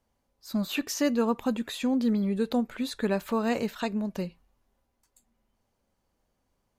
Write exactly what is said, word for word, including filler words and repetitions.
Son succès de reproduction diminue d'autant plus que la forêt est fragmentée.